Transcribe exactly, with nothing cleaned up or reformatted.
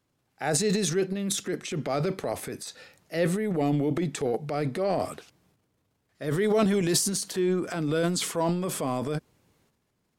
As it is written in Scripture by the prophets, everyone will be taught by God. Everyone who listens to and learns from the Father